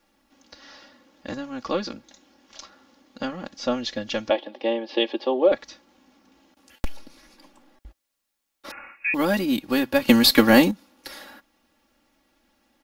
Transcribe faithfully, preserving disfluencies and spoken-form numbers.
And then I'm going to close them. Alright, so I'm just going to jump back into the game and see if it's all worked. Righty, we're back in Risk of Rain.